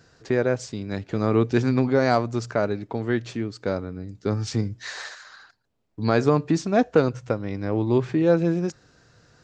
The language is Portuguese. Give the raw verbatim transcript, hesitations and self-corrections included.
era assim, né? Que o Naruto ele não ganhava dos caras, ele convertia os caras, né? Então, assim. Mas o One Piece não é tanto também, né? O Luffy, às vezes,